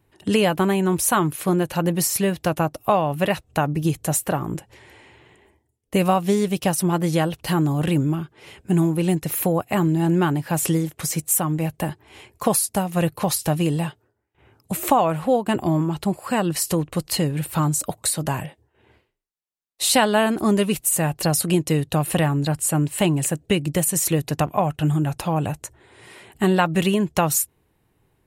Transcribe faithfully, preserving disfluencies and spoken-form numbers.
Ledarna inom samfundet hade beslutat att avrätta Birgitta Strand. Det var Vivica som hade hjälpt henne att rymma, men hon ville inte få ännu en människas liv på sitt samvete, kosta vad det kosta ville. Och farhågan om att hon själv stod på tur fanns också där. Källaren under Vittsätra såg inte ut att ha förändrats sedan fängelset byggdes i slutet av artonhundratalet. En labyrint av